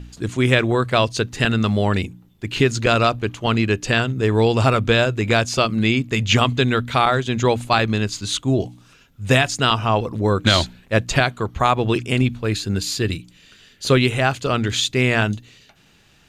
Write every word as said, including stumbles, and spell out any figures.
If we had workouts at ten in the morning, the kids got up at twenty to ten. They rolled out of bed. They got something to eat. They jumped in their cars and drove five minutes to school. That's not how it works no. at Tech or probably any place in the city. So you have to understand